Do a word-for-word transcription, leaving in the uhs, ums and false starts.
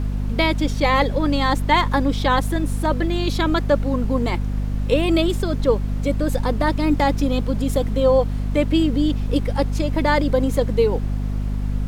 च शैल होने आस्तै अनुशासन सभनें शा म्हत्तवपूर्ण गुण ऐ। एह् नेईं सोचो जे तुस अद्धा घैंटा चिरें पुज्जी सकदे ओ ते फ्ही बी इक अच्छे खढारी बनी सकदे ओ।